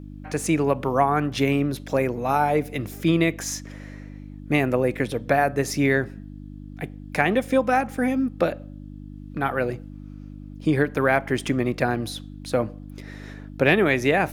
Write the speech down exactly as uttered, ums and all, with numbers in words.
to see LeBron James play live in Phoenix. Man, the Lakers are bad this year. I kind of feel bad for him, but not really. He hurt the Raptors too many times, so. But anyways, yeah,